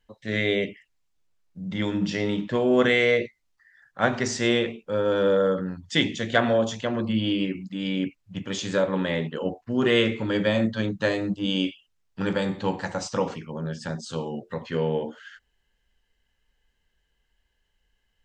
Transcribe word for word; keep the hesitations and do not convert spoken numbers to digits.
morte di un genitore, anche se ehm, sì, cerchiamo, cerchiamo di, di- di precisarlo meglio. Oppure come evento intendi un evento catastrofico, nel senso proprio